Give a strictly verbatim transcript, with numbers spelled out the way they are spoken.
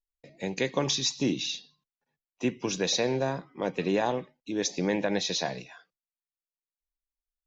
En què consisteix: tipus de senda, material i vestimenta necessària.